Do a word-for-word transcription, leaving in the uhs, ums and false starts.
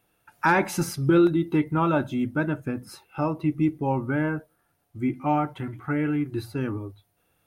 Accessibility technology benefits healthy people where we are temporarily disabled.